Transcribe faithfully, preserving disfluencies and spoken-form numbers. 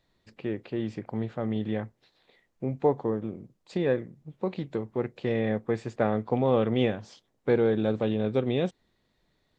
que, que hice con mi familia. Un poco, el- sí, el- un poquito, porque pues estaban como dormidas, pero en las ballenas dormidas